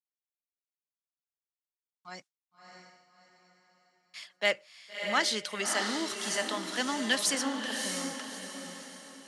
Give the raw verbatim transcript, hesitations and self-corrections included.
Ouais. Beh, moi j'ai trouvé ça lourd qu'ils attendent vraiment neuf saisons pour qu'on pour qu'on